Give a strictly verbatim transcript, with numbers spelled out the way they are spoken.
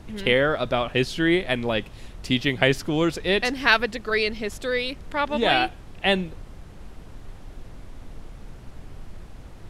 mm-hmm. care about history and like teaching high schoolers it. And have a degree in history, probably. Yeah, and